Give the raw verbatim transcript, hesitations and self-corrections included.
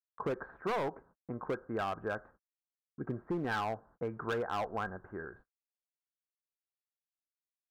click Stroke and click the object, we can see now a gray outline appears.